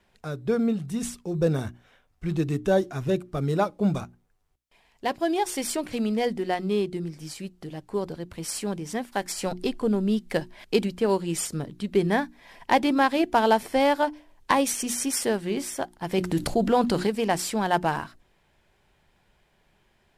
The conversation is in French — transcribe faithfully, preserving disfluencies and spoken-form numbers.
à deux mille dix au Bénin. Plus de détails avec Pamela Kumba. La première session criminelle de l'année deux mille dix-huit de la Cour de répression des infractions économiques et du terrorisme du Bénin a démarré par l'affaire I C C Service avec de troublantes révélations à la barre.